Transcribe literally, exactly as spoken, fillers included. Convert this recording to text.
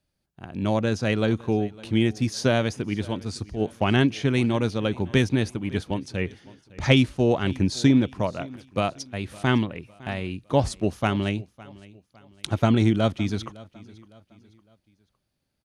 Uh, not as a local community service that we just want to support financially, not as a local business that we just want to pay for and consume the product, but a family, a gospel family, a family who love Jesus Christ.